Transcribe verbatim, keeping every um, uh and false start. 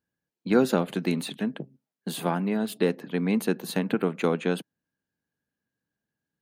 Years after the incident, Zvania's death remains at the center of Georgia's